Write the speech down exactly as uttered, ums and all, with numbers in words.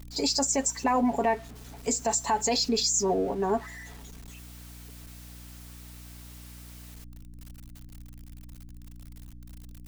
ich das jetzt glauben oder ist das tatsächlich so, ne?